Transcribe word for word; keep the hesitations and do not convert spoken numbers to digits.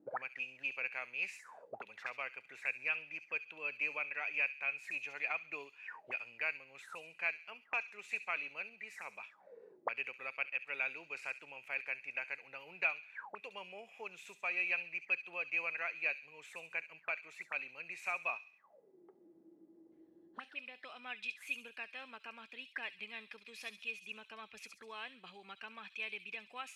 Mahkamah Tinggi pada Khamis untuk mencabar keputusan Yang di-Pertua Dewan Rakyat Tan Sri Johari Abdul yang enggan mengusungkan empat kerusi Parlimen di Sabah. Pada dua puluh lapan April lalu, Bersatu memfailkan tindakan undang-undang untuk memohon supaya Yang di-Pertua Dewan Rakyat mengusungkan empat kerusi Parlimen di Sabah. Hakim Dato' Amarjit Singh berkata Mahkamah terikat dengan keputusan kes di Mahkamah Persekutuan bahawa Mahkamah tiada bidang kuasa